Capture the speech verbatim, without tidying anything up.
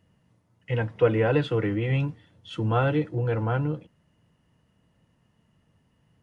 En la actualidad le sobreviven su madre, un hermano